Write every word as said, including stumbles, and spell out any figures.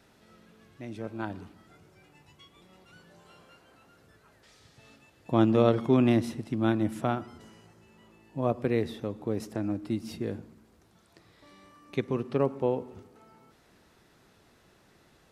nei giornali. Quando alcune settimane fa ho appreso questa notizia, che purtroppo